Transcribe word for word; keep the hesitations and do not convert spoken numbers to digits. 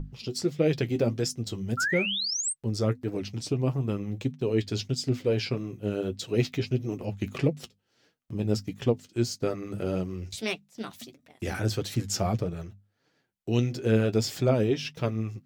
Schnitzelfleisch, da geht er am besten zum Metzger und sagt, ihr wollt Schnitzel machen, dann gibt er euch das Schnitzelfleisch schon äh, zurechtgeschnitten und auch geklopft. Und wenn das geklopft ist, dann ähm, schmeckt es noch viel besser. Ja, das wird viel zarter dann. Und äh, das Fleisch kann